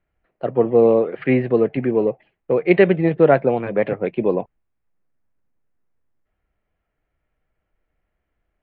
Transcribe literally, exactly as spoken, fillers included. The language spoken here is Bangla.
তারপর বলো ফ্রিজ বলো, টিভি বলো। তো এই টাইপের জিনিসগুলো রাখলে মনে হয় বেটার হয়, কি বলো?